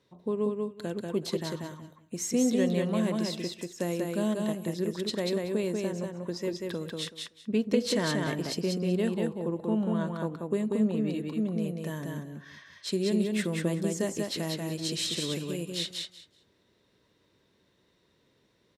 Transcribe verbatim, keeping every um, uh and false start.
Amakuru garikugira ngu isingiro n'emwe aha disitulikiti za Uganda ezirikukirayo kweza n'okuguza ebitookye beitu ekyanda ekiremeireho kuruga omu mwaka gw'enkumi ibiri ikumi n'etaano kiriyo nicumbagiza ekyabaire kihikirwe hekye.